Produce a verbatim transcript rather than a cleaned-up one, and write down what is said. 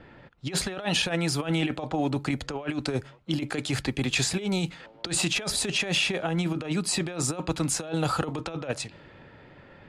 Если раньше они звонили по поводу криптовалюты или каких-то перечислений, то сейчас все чаще они выдают себя за потенциальных работодателей.